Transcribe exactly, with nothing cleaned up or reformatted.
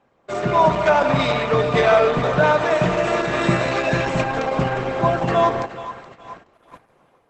Mismo camino que alguna vez